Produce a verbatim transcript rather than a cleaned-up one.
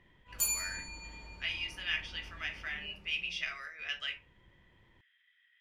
I used them actually for my friend's baby shower who had like